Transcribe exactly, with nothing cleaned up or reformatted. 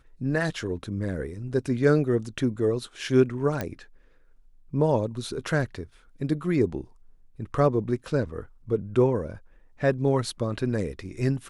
natural to Marian that the younger of the two girls should write. Maud was attractive and agreeable, and probably clever, but Dora had more spontaneity, inf